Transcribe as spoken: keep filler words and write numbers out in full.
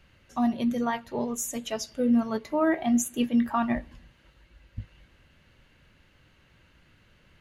on intellectuals such as Bruno Latour and Stephen Conner.